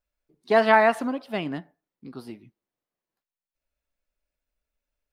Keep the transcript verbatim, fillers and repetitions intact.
Que já é a semana que vem, né? Inclusive.